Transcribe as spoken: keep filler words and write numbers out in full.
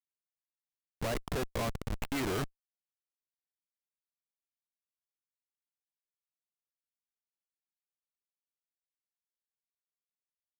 right-click on Computer,